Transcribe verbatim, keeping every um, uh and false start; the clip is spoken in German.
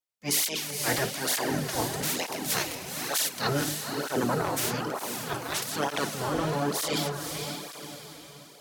bis sich bei der Person rote Flecken zeigen. Erst dann kann man aufhören. Ab achtzehnhundertneunundneunzig